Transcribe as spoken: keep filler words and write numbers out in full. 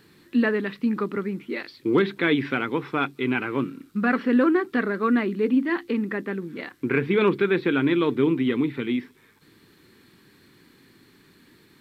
La de las cinco provincias. Huesca y Zaragoza en Aragón. Barcelona, Tarragona y Lérida en Cataluña. Reciban ustedes el anhelo de un día muy feliz